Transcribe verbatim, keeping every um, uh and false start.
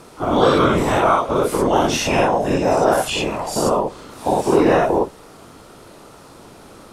I'm only going to have output for one channel, the left channel, so hopefully that will